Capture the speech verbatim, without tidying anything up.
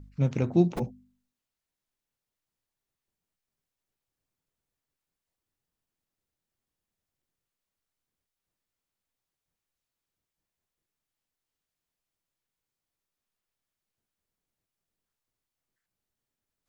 Me preocupo.